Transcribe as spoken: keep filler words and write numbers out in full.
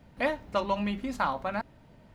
เอ๊ะตกลงมีพี่สาวปะนะ